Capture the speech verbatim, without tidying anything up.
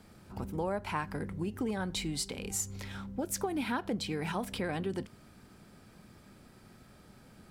With Laura Packard, weekly on Tuesdays. What's going to happen to your healthcare under the